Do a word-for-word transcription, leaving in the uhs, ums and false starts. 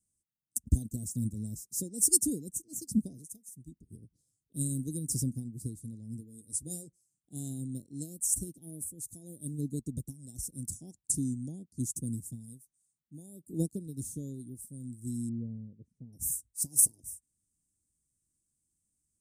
podcast nonetheless. So let's get to it. Let's let's take some calls. Let's talk to some people here, and we'll get into some conversation along the way as well. Um, let's take our first caller, and we'll go to Batangas and talk to Mark, who's twenty-five. Mark, welcome to the show. You're from the uh, the south, south, south.